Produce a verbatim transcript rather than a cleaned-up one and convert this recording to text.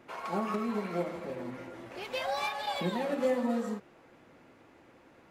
I don't believe in warfare. Whenever there was